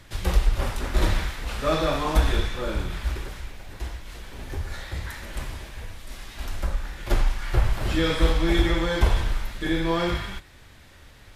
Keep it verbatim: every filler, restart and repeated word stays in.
Да, да, молодец, правильно. Чезов выигрывает три ноль.